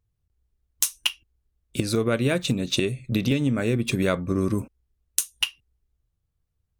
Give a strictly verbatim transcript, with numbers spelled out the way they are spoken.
Izooba rya kinekye riri enyima y'ebicu bya bururu.